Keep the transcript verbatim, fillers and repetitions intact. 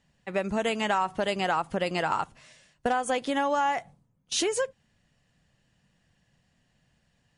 I've been putting it off, putting it off, putting it off. But I was like, you know what? She's a